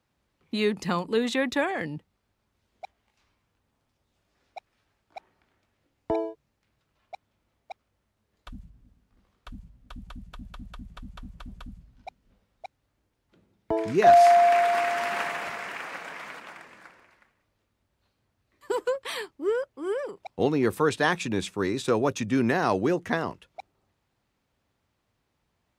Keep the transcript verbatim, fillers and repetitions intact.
You don't lose your turn. Yes. Woo, woo. Only your first action is free, so what you do now will count.